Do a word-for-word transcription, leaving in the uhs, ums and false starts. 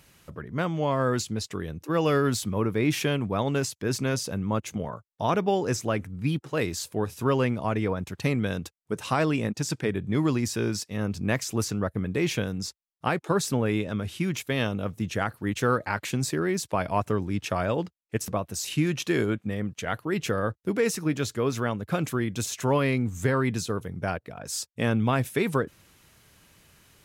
celebrity memoirs, mystery and thrillers, motivation, wellness, business, and much more. Audible is like the place for thrilling audio entertainment with highly anticipated new releases and next listen recommendations. I personally am a huge fan of the Jack Reacher action series by author Lee Child. It's about this huge dude named Jack Reacher who basically just goes around the country destroying very deserving bad guys. And my favorite